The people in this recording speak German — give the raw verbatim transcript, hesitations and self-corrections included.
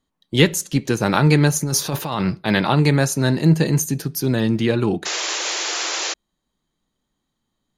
Jetzt gibt es ein angemessenes Verfahren, einen angemessenen interinstitutionellen Dialog.